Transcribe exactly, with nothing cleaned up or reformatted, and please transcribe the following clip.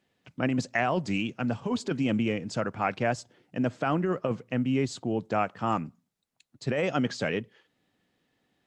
My name is Al D. I'm the host of the M B A Insider Podcast and the founder of M B A school dot com. Today, I'm excited